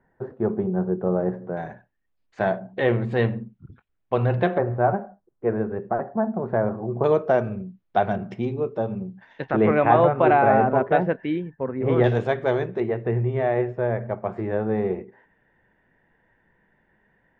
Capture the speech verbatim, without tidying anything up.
Pues, ¿qué opinas de toda esta? O sea, eh, se- ponerte a pensar que desde Pac-Man, o sea, un juego tan, tan antiguo, tan Está lejano programado a nuestra para adaptarse época, a ti, por y ya Dios. exactamente, ya tenía esa capacidad de